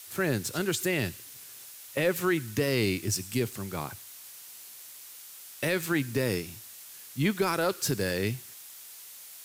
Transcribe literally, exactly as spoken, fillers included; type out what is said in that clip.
Friends, understand, every day is a gift from God. Every day. You got up today